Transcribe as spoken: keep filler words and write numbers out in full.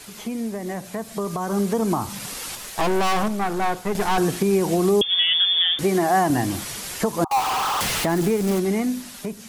kin ve nefret barındırma. Allahümme la tec'al fî gulûbina âmenû. Çok önemli. Yani bir müminin hiç